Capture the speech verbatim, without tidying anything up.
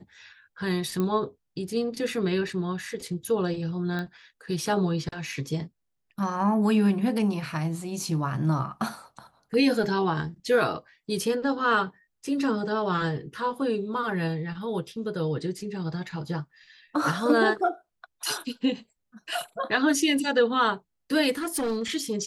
很什么，已经就是没有什么事情做了以后呢，可以消磨一下时间。啊，我以为你会跟你孩子一起玩呢。可以和他玩，就是以前的话，经常和他玩，他会骂人，然后我听不懂，我就经常和他吵架。然后呢，然后现在的话，对，他总是嫌弃